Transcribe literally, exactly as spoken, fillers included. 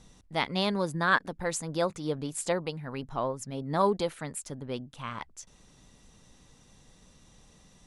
That Nan was not the person guilty of disturbing her repose made no difference to the big cat.